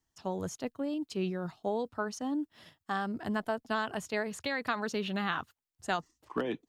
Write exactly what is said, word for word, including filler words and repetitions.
holistically to your whole person, um, and that that's not a scary, scary conversation to have. So great.